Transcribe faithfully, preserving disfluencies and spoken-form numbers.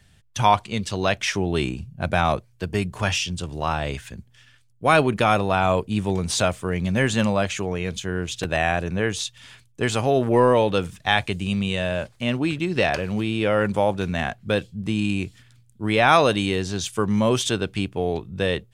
talk intellectually about the big questions of life and why would God allow evil and suffering, and there's intellectual answers to that, and there's there's a whole world of academia, and we do that, and we are involved in that. But the reality is, is for most of the people that